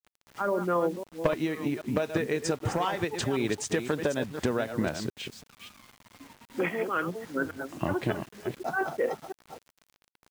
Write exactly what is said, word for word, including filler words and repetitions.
I don't know. But you, you but the, it's a private tweet. It's different than a direct message. Hang on. Okay.